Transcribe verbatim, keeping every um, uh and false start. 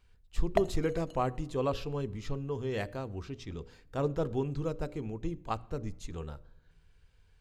ছোট ছেলেটা পার্টি চলার সময় বিষণ্ণ হয়ে একা বসেছিল, কারণ তার বন্ধুরা তাকে মোটেই পাত্তা দিচ্ছিল না।